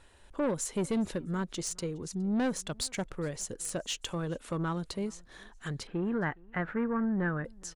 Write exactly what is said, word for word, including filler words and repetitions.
Of course, His Infant Majesty was most obstreperous at such toilet formalities, and he let everyone know it.